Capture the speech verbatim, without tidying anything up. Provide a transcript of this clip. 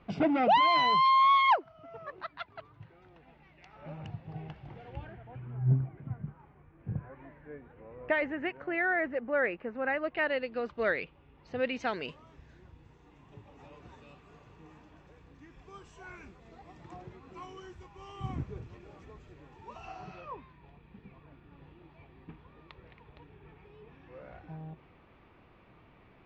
From the ball. Guys, is it clear or is it blurry? Because when I look at it, it goes blurry. Somebody tell me. Keep pushing. Always the ball. Woo!